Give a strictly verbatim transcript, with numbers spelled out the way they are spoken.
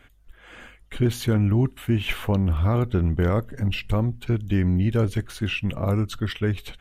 Christian Ludwig von Hardenberg entstammte dem niedersächsischen Adelsgeschlecht